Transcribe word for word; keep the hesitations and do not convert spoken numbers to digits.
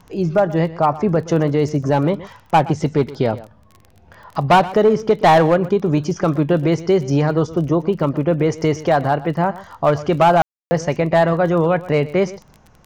इस बार जो है काफ़ी बच्चों ने जो इस एग्ज़ाम में पार्टिसिपेट किया। अब बात करें इसके टायर वन की, तो which is computer based test. जी हाँ दोस्तों, जो कि कंप्यूटर बेस्ड टेस्ट के आधार पे था। और उसके बाद सेकेंड टायर होगा जो होगा ट्रेड टेस्ट।